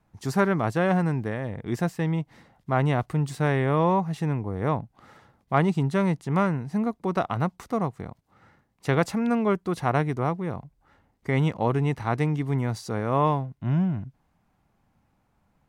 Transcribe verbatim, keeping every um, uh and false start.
주사를 맞아야 하는데 의사쌤이 많이 아픈 주사예요 하시는 거예요. 많이 긴장했지만 생각보다 안 아프더라고요. 제가 참는 걸 또 잘하기도 하고요. 괜히 어른이 다 된 기분이었어요. 음.